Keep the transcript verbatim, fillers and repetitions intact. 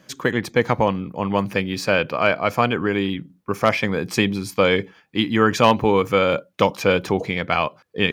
Just quickly to pick up on on one thing you said, I, I find it really refreshing that it seems as though your example of a doctor talking about, you know,